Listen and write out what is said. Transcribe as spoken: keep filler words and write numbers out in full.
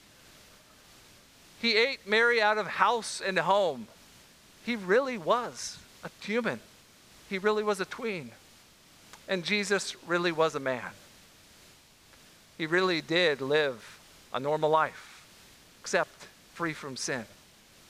He ate Mary out of house and home. He really was a human. He really was a tween. And Jesus really was a man. He really did live a normal life, except free from sin.